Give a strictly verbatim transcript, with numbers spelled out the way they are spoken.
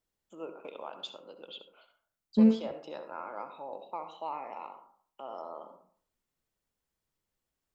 字可以完成的，就是做甜点啊，嗯、然后画画呀，呃，